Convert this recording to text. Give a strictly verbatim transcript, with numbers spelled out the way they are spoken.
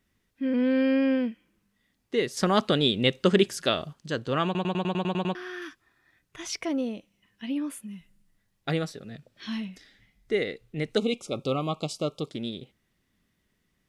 うーん。でその後にネットフリックスがじゃあドラマママママママママ確かにありますね。ありますよね。はい。でネットフリックスがドラマ化した時に